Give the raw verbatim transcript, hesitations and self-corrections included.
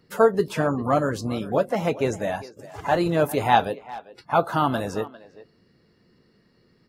I've heard the term runner's knee. What the heck is that? How do you know if you have it? How common is it?